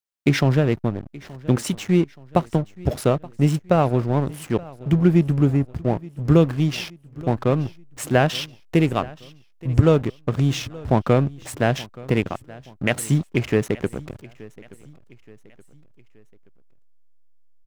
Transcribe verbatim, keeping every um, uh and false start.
échanger avec moi-même. Donc si tu es partant pour ça, n'hésite pas à rejoindre sur w w w point blog riche point com slash telegram. blog riche point com slash telegram. Merci et je te laisse avec le podcast.